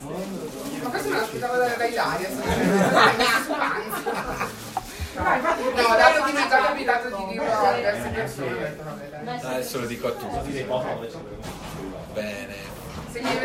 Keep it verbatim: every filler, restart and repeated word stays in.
Ma questa me l'aspettavo da Ilaria, su Panza. No, infatti, no, dato che mi ha già capitato di dirlo a diverse persone. Adesso lo dico a tutti. Bene.